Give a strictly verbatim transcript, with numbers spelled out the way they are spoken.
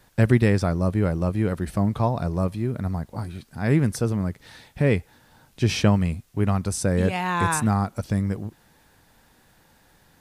every day is I love you, I love you. Every phone call, I love you. And I'm like, wow. You, I even said something like, hey, just show me. We don't have to say it. Yeah. It's not a thing that... W-